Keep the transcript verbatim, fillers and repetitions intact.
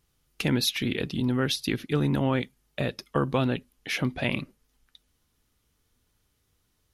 chemistry at the University of Illinois at Urbana-Champaign.